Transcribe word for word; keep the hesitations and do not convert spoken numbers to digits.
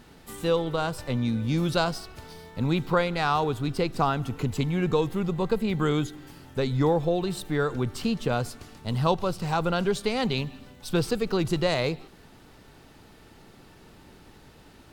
filled us and you use us. And we pray now as we take time to continue to go through the book of Hebrews that your Holy Spirit would teach us and help us to have an understanding, specifically today,